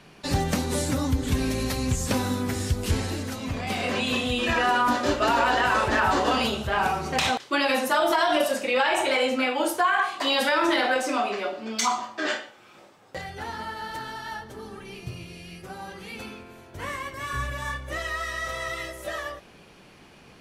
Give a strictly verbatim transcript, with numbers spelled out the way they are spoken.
Bueno, que os ha gustado, que os suscribáis, que le deis me gusta y nos vemos en el próximo vídeo.